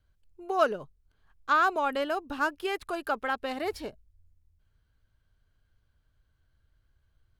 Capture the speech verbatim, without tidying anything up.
બોલો, આ મોડેલો ભાગ્યે જ કોઈ કપડાં પહેરે છે.